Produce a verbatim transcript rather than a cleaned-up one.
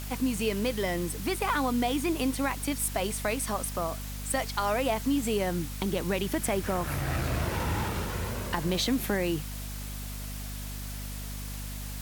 Museum Midlands, visit our amazing interactive space race hotspot. Search R A F Museum and get ready for takeoff. Admission free.